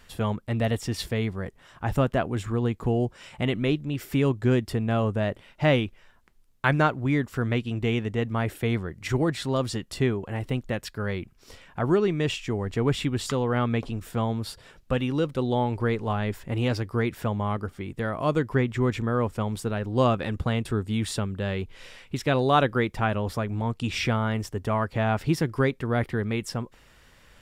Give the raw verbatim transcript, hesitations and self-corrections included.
film and that it's his favorite. I thought that was really cool, and it made me feel good to know that, hey, I'm not weird for making Day of the Dead my favorite. George loves it too, and I think that's great. I really miss George. I wish he was still around making films, but he lived a long, great life, and he has a great filmography. There are other great George Romero films that I love and plan to review someday. He's got a lot of great titles like Monkey Shines, The Dark Half. He's a great director and made some...